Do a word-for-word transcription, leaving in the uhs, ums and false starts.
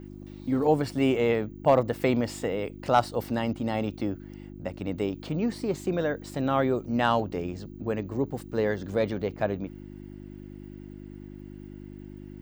You're obviously uh, part of the famous uh, class of nineteen ninety-two back in the day. Can you see a similar scenario nowadays when a group of players graduate the academy?